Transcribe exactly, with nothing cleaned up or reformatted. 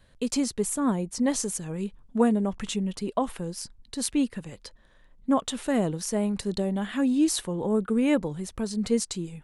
It is besides necessary, when an opportunity offers, to speak of it, not to fail of saying to the donor how useful or agreeable his present is to you.